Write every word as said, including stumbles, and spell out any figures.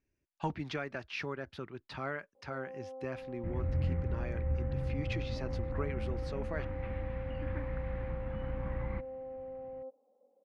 Hope you enjoyed that short episode with Tara. Tara is definitely one to keep an eye on in the future. She's had some great results so far.